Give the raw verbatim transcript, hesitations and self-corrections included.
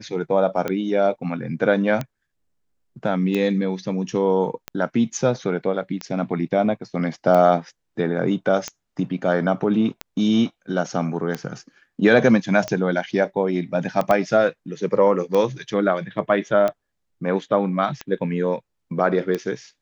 sobre todo a la parrilla, como la entraña. También me gusta mucho la pizza, sobre todo la pizza napolitana, que son estas delgaditas típica de Nápoli, y las hamburguesas. Y ahora que mencionaste lo del ajiaco y el bandeja paisa, los he probado los dos. De hecho, la bandeja paisa me gusta aún más, la he comido varias veces.